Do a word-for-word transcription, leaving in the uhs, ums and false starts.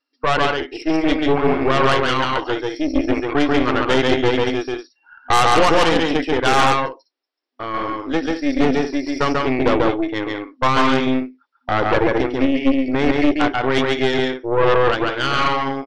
product seemingly doing well right now, as I see he's increasing on a daily basis. Uh, go ahead and check it out. Um, let's see, let's see something that we can find uh, that it can be maybe a great gift for right now.